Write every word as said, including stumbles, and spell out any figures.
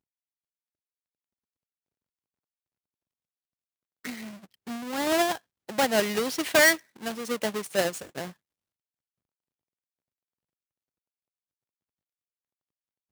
Nueva, bueno, Lucifer, no sé si te has visto esa.